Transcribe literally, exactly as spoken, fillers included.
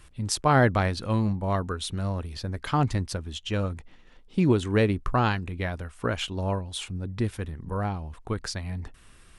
Inspired by his own barbarous melodies and the contents of his jug, he was ready primed to gather fresh laurels from the diffident brow of Quicksand.